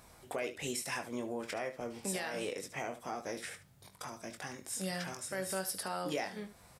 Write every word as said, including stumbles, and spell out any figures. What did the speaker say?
great piece to have in your wardrobe, I would say, yeah. is a pair of cargo cargo pants. Yeah, trousers. Very versatile. Yeah. Mm-hmm.